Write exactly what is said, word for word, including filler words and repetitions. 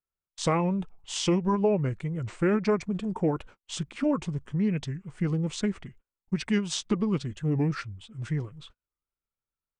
Sound, sober lawmaking and fair judgment in court secure to the community a feeling of safety, which gives stability to emotions and feelings.